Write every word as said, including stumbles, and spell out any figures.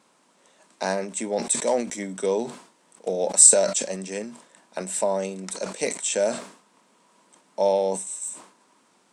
and you want to go on Google or a search engine and find a picture of